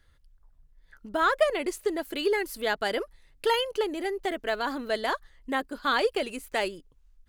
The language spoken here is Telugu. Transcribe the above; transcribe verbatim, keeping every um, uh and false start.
బాగా నడుస్తున్న ఫ్రీలాన్స్ వ్యాపారం, క్లయింట్ల నిరంతర ప్రవాహం వల్ల నాకు హాయి కలిగిస్తాయి.